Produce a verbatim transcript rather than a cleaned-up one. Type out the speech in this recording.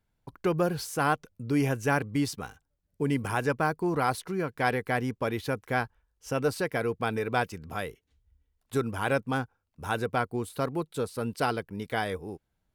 October सात, दुई हजार बिसमा उनी भाजपाको राष्ट्रिय कार्यकारी परिषदका सदस्यका रूपमा निर्वाचित भए, जुन भारतमा भाजपाको सर्वोच्च सञ्चालक निकाय हो।